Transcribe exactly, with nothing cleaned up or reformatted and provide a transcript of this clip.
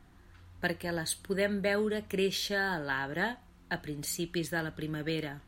perquè les podem veure créixer a l'arbre a principis de la primavera.